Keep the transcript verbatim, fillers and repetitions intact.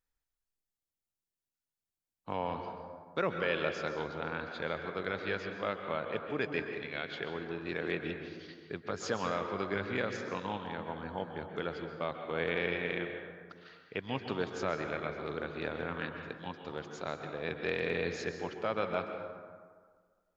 Oh, però bella sta cosa, eh? Cioè la fotografia subacquea è pure tecnica, cioè voglio dire, vedi, se passiamo dalla fotografia astronomica come hobby a quella subacquea, è, è molto versatile la fotografia, veramente, molto versatile ed è, se portata da...